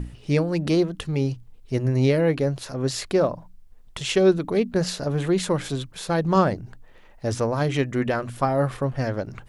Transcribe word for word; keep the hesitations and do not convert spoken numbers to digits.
He only gave it to me in the arrogance of his skill, to show the greatness of his resources beside mine, as Elijah drew down fire from heaven.